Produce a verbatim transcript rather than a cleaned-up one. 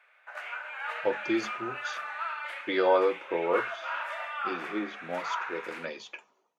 Of these books, "Creole Proverbs" is his most recognized.